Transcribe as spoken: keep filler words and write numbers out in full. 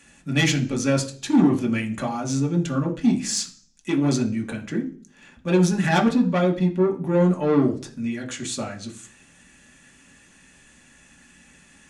The nation possessed two of the main causes of internal peace. It was a new country, but it was inhabited by a people grown old in the exercise of